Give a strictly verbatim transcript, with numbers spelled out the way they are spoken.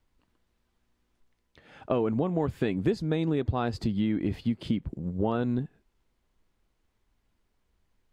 Oh, and one more thing. This mainly applies to you if you keep one